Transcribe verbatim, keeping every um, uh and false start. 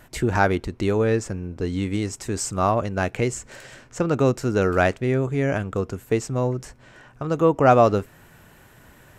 too heavy to deal with and the U V is too small in that case. So I'm gonna go to the right view here and go to face mode. I'm gonna go grab out the